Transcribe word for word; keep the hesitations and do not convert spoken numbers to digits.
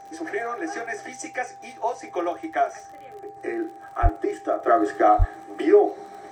y sufrieron lesiones físicas y o psicológicas. El artista Travis Scott vio